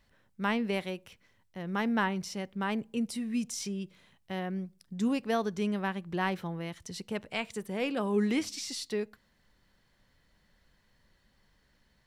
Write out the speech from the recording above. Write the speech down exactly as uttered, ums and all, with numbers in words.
mijn werk, uh, mijn mindset, mijn intuïtie. Um, doe ik wel de dingen waar ik blij van werd. Dus ik heb echt het hele holistische stuk.